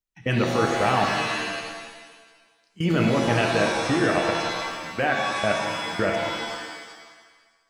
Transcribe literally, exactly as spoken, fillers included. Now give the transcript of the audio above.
in the first round. Even looking at that Fury offense, that, that's dreadful.